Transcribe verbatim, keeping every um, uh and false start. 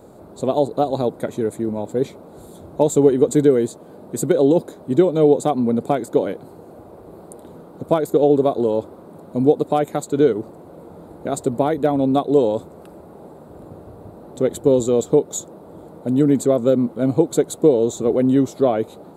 So that'll, that'll help catch you a few more fish. Also what you've got to do is, it's a bit of luck. You don't know what's happened when the pike's got it. The pike's got hold of that lure, and what the pike has to do, it has to bite down on that lure to expose those hooks. And you need to have them, them hooks exposed so that when you strike,